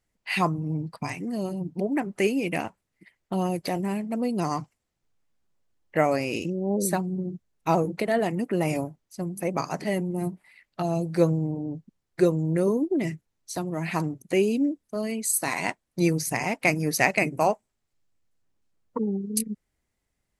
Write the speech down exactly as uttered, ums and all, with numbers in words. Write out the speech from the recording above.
hầm khoảng ờ, bốn năm tiếng gì đó, ờ, cho nó nó mới ngọt. Rồi Ừ. xong, ờ cái đó là nước lèo, xong phải bỏ thêm ờ, ờ, gừng gừng nướng nè, xong rồi hành tím với sả, nhiều sả, càng nhiều sả càng tốt. Ừ.